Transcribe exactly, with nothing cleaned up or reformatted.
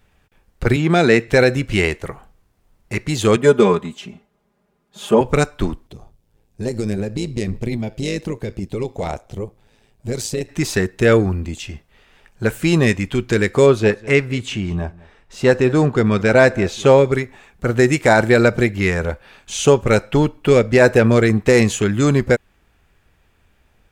Prima lettera di Pietro, episodio dodici. Soprattutto. Leggo nella Bibbia in Prima Pietro, capitolo quattro, versetti sette a undici. La fine di tutte le cose è vicina. Siate dunque moderati e sobri per dedicarvi alla preghiera. Soprattutto abbiate amore intenso gli uni per